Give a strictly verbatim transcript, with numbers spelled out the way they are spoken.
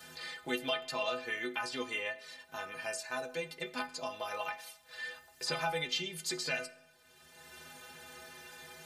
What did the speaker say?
with Mike Toller, who, as you'll hear, um, has had a big impact on my life. So having achieved success